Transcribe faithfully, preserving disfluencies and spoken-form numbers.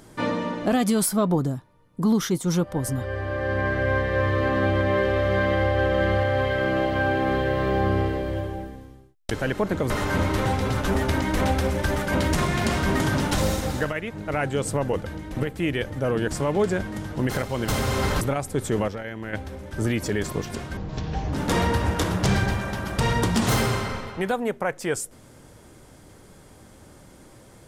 Радио «Свобода». Глушить уже поздно. Виталий Портников. Говорит Радио «Свобода». В эфире «Дороги к свободе». У микрофона. Здравствуйте, уважаемые зрители и слушатели. Недавний протест